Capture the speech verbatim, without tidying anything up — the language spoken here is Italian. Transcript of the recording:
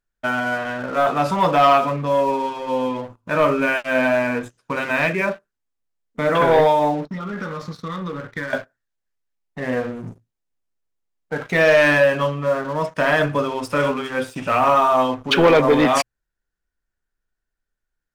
Eh, la, la suono da quando ero alle scuole medie, Ok. però ultimamente non la sto suonando perché, ehm, perché non, non ho tempo, devo stare con l'università oppure Ci vuole devo lavorare. obbedienza.